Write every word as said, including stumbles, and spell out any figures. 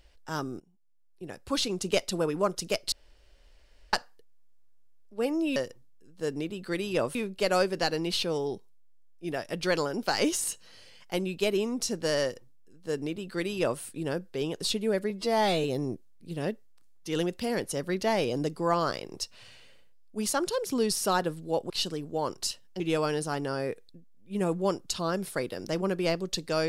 um, you know, pushing to get to where we want to get to. But when you, the nitty gritty of, you get over that initial, you know, adrenaline phase and you get into the, the nitty gritty of, you know, being at the studio every day and, you know, dealing with parents every day and the grind, we sometimes lose sight of what we actually want. Studio owners I know, you know, want time freedom. They want to be able to go